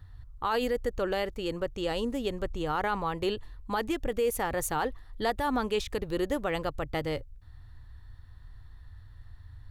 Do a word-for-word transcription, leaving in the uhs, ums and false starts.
ஆயிரத்து தொள்ளாயிரத்து எண்பத்தி ஐந்து எண்பத்தி ஆறாம் ஆண்டில் மத்தியப் பிரதேச அரசால் லதா மங்கேஷ்கர் விருது வழங்கப்பட்டது.